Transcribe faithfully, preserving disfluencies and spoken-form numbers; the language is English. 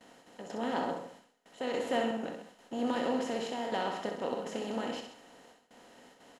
as well. So it's um, you might also share laughter, but also you might sh-